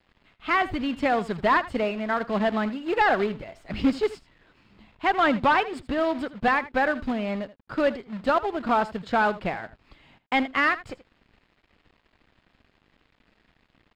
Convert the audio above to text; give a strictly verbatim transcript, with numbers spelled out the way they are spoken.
has the details of that today in an article headline. You, you got to read this. I mean, it's just headline: Biden's Build Back Better plan could double the cost of child care. An act